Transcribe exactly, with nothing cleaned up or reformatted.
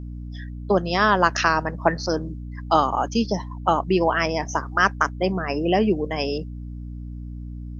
ตัวเนี้ยราคามันคอนเซิร์นเอ่อที่จะเอ่อ บี โอ ไอ อ่ะสามารถตัดได้ไหมแล้วอยู่ใน